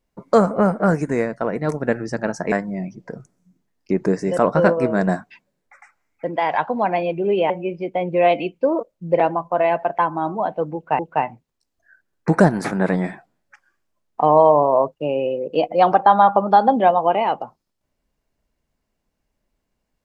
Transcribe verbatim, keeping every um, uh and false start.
eh eh eh gitu ya. Kalau ini aku benar bisa ngerasainnya gitu. Gitu sih. Kalau kakak Betul. gimana? Bentar, aku mau nanya dulu ya. Genji Tanjurine itu drama Korea pertamamu atau bukan? Bukan. Bukan sebenarnya. Oh, oke. Ya, yang pertama kamu tonton drama Korea apa?